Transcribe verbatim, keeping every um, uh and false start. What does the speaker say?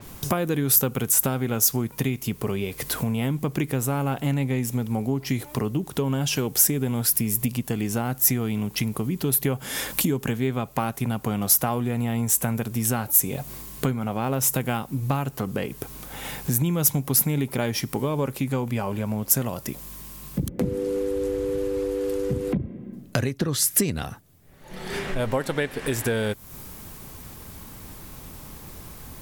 Spiderju sta predstavila svoj tretji projekt, v njem pa prikazala enega izmed mogočih produktov naše obsedenosti z digitalizacijo in učinkovitostjo, ki jo preveva patina poenostavljanja in standardizacije. Poimenovala sta ga Bartlbabe. Z njima smo posneli krajši pogovor, ki ga objavljamo v celoti. Retroscena. Uh, Bartlbabe is the